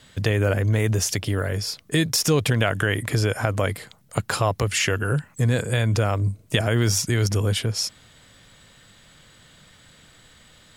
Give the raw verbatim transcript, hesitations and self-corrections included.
the day that I made the sticky rice. It still turned out great because it had like a cup of sugar in it. And um, yeah, it was, it was delicious.